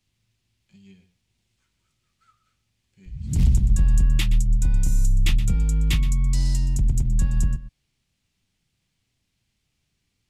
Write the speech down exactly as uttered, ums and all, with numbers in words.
Yeah. Peace.